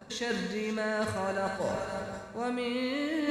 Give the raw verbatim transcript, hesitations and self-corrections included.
شر ما خلق ومن